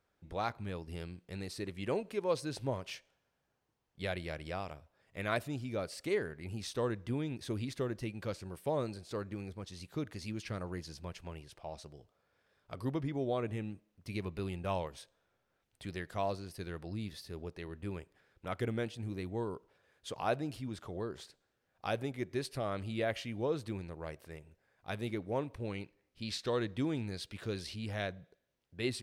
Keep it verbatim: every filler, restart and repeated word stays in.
blackmailed him, and they said, if you don't give us this much, yada, yada, yada. And I think he got scared, and he started doing, so he started taking customer funds and started doing as much as he could because he was trying to raise as much money as possible. A group of people wanted him to give a billion dollars to their causes, to their beliefs, to what they were doing. I'm not going to mention who they were. So I think he was coerced. I think at this time, he actually was doing the right thing. I think at one point, he started doing this because he had basically